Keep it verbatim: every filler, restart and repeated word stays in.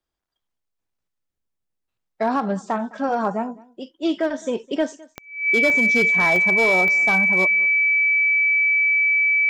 然后他们上课好像一一个星一个一个星期才差不多上差不多